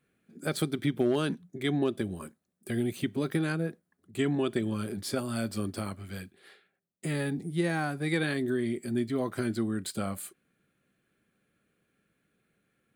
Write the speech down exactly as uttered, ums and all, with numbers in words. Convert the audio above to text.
That's what the people want. Give them what they want. They're going to keep looking at it. Give them what they want and sell ads on top of it. And yeah, they get angry and they do all kinds of weird stuff.